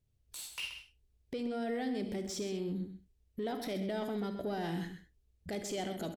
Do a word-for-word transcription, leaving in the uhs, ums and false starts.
Pingo rangi pa ceng lokke doko makwar ka cito ka